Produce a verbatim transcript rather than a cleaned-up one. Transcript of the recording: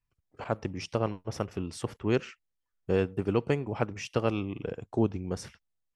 حد بيشتغل مثلا في السوفت وير ديفلوبينج، وحد بيشتغل كودينج مثلا.